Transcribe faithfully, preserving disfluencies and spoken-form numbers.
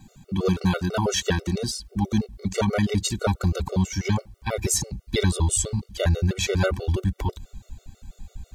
Duvarın ardına hoş geldiniz. Bugün mükemmelliyetçilik hakkında konuşacağım. Herkesin biraz olsun kendinde bir şeyler bulduğu bir podcast.